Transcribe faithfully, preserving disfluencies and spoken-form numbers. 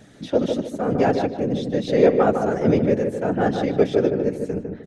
çalışırsan, gerçekten işte şey yaparsan, emek verirsen her şeyi başarabilirsin.